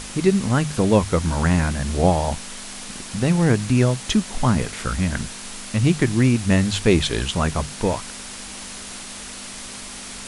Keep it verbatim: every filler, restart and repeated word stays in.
He didn't like the look of Moran and Wall. They were a deal too quiet for him, and he could read men's faces like a book.